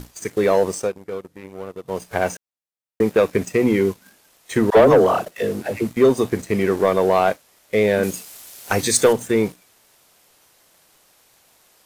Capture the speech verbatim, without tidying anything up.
basically all of a sudden go to being one of the most passive. I think they'll continue to run a lot, and I think Fields will continue to run a lot, and I just don't think